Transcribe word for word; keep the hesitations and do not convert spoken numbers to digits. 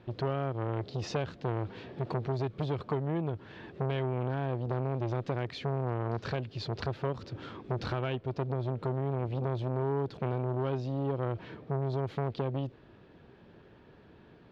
territoire euh, qui certes euh, est composé de plusieurs communes, mais où on a évidemment des interactions euh, entre elles qui sont très fortes. On travaille peut-être dans une commune, on vit dans une autre, on a nos loisirs, euh, ou nos enfants qui habitent